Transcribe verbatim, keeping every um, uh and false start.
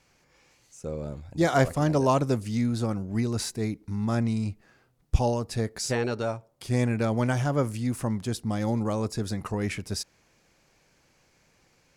So um, yeah, I find a that. lot of the views on real estate, money, politics, Canada, Canada. When I have a view from just my own relatives in Croatia to